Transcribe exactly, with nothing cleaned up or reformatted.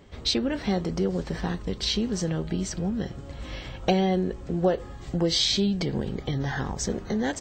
She would have had to deal with the fact that she was an obese woman. And what was she doing in the house? And, and that's